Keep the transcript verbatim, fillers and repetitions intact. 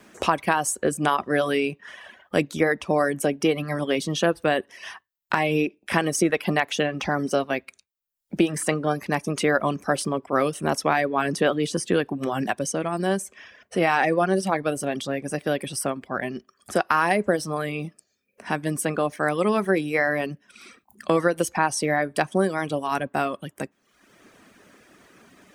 podcast is not really like geared towards like dating and relationships, but I kind of see the connection in terms of like being single and connecting to your own personal growth. And that's why I wanted to at least just do like one episode on this. So yeah, I wanted to talk about this eventually because I feel like it's just so important. So I personally have been single for a little over a year. And over this past year, I've definitely learned a lot about like the